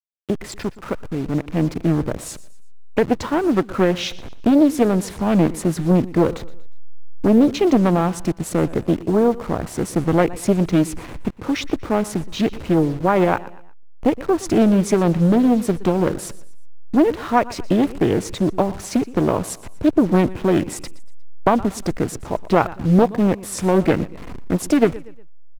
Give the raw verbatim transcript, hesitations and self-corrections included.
extra prickly when it came to Erebus. At the time of the crash, Air New Zealand's finances weren't good. We mentioned in the last episode that the oil crisis of the late seventies had pushed the price of jet fuel way up. That cost Air New Zealand millions of dollars. When it hiked airfares to offset the loss, people weren't pleased. Bumper stickers popped up, mocking its slogan. Instead of